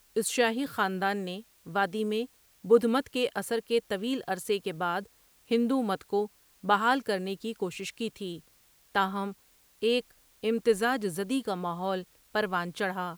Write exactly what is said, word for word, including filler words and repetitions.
اس شاہی خاندان نے وادی میں بدھ مت کے اثر کے طویل عرصے کے بعد ہندو مت کو بحال کرنے کی کوشش کی تھی، تاہم ایک امتزاج زدی کا ماحول پروان چڑھا۔